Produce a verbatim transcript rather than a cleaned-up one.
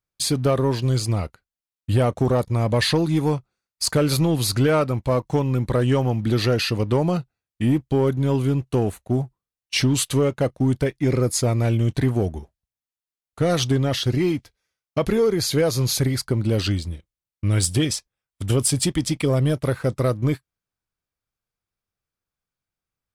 дорожный знак. Я аккуратно обошел его, скользнул взглядом по оконным проемам ближайшего дома и поднял винтовку, чувствуя какую-то иррациональную тревогу. Каждый наш рейд априори связан с риском для жизни. Но здесь, в двадцати пяти километрах от родных